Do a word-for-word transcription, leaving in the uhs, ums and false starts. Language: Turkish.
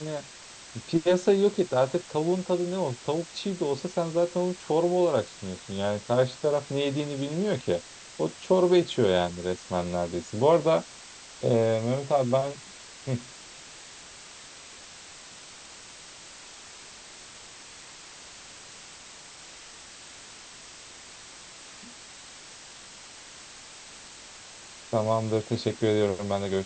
Yani piyasayı yok etti. Artık tavuğun tadı ne olsun? Tavuk çiğ de olsa sen zaten onu çorba olarak sunuyorsun. Yani karşı taraf ne yediğini bilmiyor ki. O çorba içiyor yani resmen neredeyse. Bu arada e, Mehmet abi ben Hı, tamamdır. Teşekkür ediyorum. Ben de görüşürüz.